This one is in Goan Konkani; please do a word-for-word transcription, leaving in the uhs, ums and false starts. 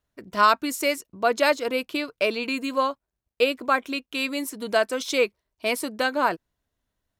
धा पिसेस बजाज रेखीव एलईडी दिवो, एक बाटली कॅव्हिन्स दुदाचो शेक हें सुध्दां घाल.